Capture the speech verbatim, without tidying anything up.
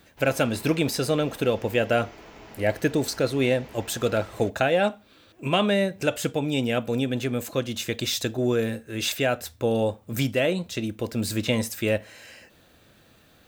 Wracamy z drugim sezonem, który opowiada, jak tytuł wskazuje, o przygodach Hawkeye'a. Mamy dla przypomnienia, bo nie będziemy wchodzić w jakieś szczegóły, świat po V-Day, czyli po tym zwycięstwie